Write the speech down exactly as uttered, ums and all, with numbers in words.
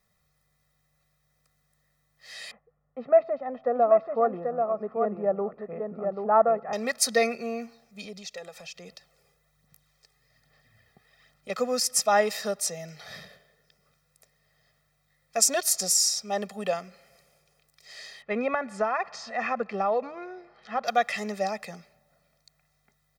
Ich möchte euch eine Stelle daraus vorlesen und mit ihr in Dialog treten und ich lade euch ein, mitzudenken, wie ihr die Stelle versteht. Jakobus zwei, vierzehn. Was nützt es, meine Brüder, wenn jemand sagt, er habe Glauben, hat aber keine Werke?